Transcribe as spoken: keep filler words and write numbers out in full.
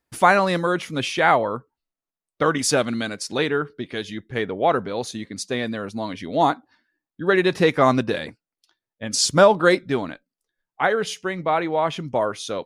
Finally emerge from the shower thirty-seven minutes later because you pay the water bill so you can stay in there as long as you want. You're ready to take on the day and smell great doing it. Irish Spring Body Wash and Bar Soap.